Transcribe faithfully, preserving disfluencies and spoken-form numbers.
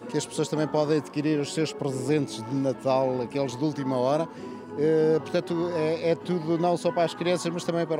Que as pessoas também podem adquirir os seus presentes de Natal, aqueles de última hora. Uh, portanto, é, é tudo não só para as crianças, mas também para